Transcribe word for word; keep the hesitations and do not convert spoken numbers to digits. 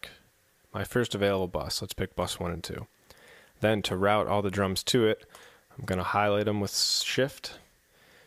my first available bus. Let's pick bus one and two. Then to route all the drums to it, I'm going to highlight them with shift,